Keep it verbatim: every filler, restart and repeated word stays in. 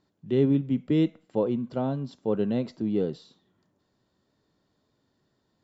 they will be paid for in tranches for the next two years